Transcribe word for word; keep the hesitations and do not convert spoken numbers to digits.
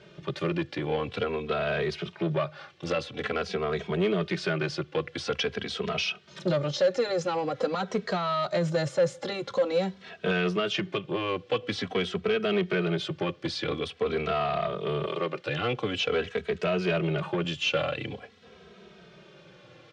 potvrditi u ovom trenu da je ispred kluba zastupnika nacionalnih manjina. Od tih sedamdeset potpisa, četiri su naša. Dobro, četiri, znamo matematika, S D S S tri, tko nije? Znači, potpisi koji su predani, predani su potpisi od gospodina Roberta Jankovića, Veljka Kajtazija, Armina Hodžića i moj.